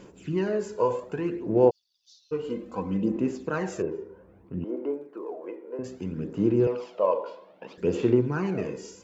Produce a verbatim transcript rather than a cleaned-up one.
Fears of trade wars also hit commodities prices, leading to a weakness in material stocks, especially miners.